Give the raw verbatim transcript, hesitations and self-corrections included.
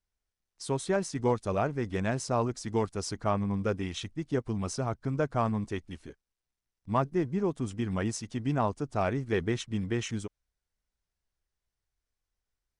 Sosyal Sigortalar ve Genel Sağlık Sigortası Kanunu'nda değişiklik yapılması hakkında kanun teklifi. Madde bir otuz bir Mayıs iki bin altı tarih ve beş bin beş yüz